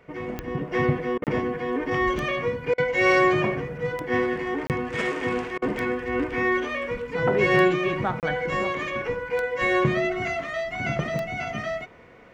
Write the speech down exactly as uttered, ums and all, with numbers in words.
Sampai di par la